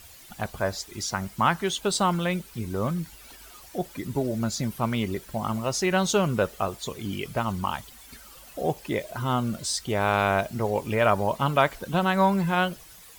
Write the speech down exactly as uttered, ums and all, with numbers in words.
är präst i Sankt Markus församling i Lund och bor med sin familj på andra sidan sundet, alltså i Danmark. Och han ska då leda vår andakt denna gång här